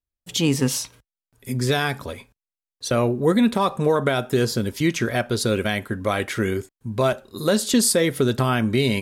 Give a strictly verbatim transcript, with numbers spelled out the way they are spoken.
of Jesus. Exactly. So we're going to talk more about this in a future episode of Anchored by Truth, but let's just say for the time being